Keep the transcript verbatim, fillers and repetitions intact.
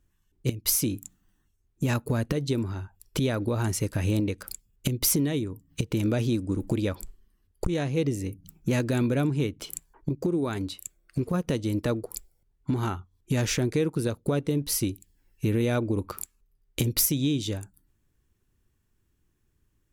empisi yakwata gye muha tiyagwa ahansi ekahendeka. Empisi nayo etemba ahaiguru kuryaho. Kuyaherize yagambira muha eti mukuru wanje nkwata gye ntagwa. Muha yashanka eri kuza kukwata empisi rero yaguruka. Empisi yija